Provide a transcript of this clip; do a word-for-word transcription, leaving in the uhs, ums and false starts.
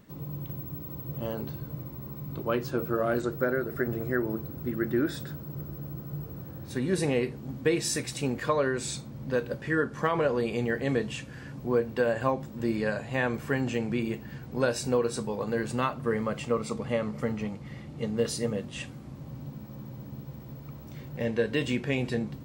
And the whites of her eyes look better. The fringing here will be reduced. So using a base sixteen colors that appeared prominently in your image would uh, help the uh, ham fringing be less noticeable, and there's not very much noticeable ham fringing in this image. And uh, DigiPaint and